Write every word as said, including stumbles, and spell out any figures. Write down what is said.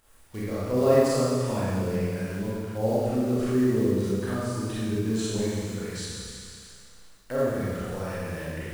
We got the lights on finally and looked all through the three rooms that constituted this wing space. Everything was quiet and empty.